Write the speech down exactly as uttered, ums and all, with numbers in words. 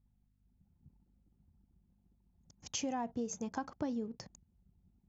вчера песня как поют